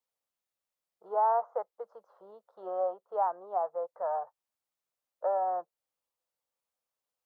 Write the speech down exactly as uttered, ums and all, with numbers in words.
Il y a cette petite fille qui a été amie avec euh, un